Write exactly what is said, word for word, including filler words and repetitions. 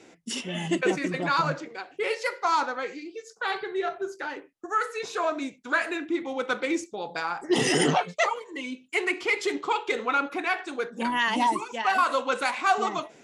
Yeah, because he's acknowledging that. Here's your father, right? He's cracking me up, this guy. First, he's showing me threatening people with a baseball bat. He's showing me in the kitchen cooking when I'm connecting with him. Yes, His yes. father was a hell of yes.